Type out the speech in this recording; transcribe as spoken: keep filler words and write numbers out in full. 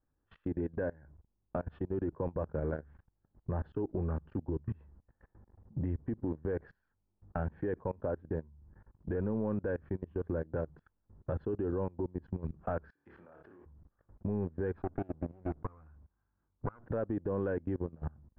she dey die and she no dey come back alive. Na so una two go be. The people vex and fear come catch them. They no wan die finish just like that. Na so they run go meet Moon ask if na true. Moon vex open the beginning power. One Rabbit don't like give una.